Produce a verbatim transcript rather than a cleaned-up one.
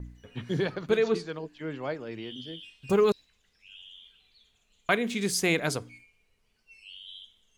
Yeah, but, but it was an old Jewish white lady, isn't she? But it was. Why didn't you just say it as a